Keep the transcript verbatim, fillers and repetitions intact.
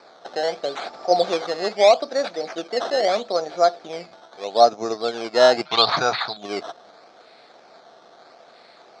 Então, como regime o voto, o presidente do T C E, Antônio Joaquim. Aprovado por unanimidade, processo número